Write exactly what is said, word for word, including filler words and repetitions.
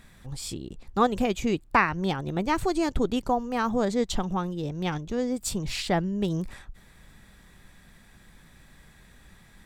东西，然后你可以去大庙，你们家附近的土地公庙或者是城隍爷庙，你就是请神明